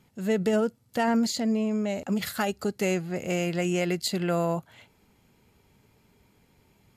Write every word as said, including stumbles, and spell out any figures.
ובאותם שנים עמיחי כותב לילד שלו,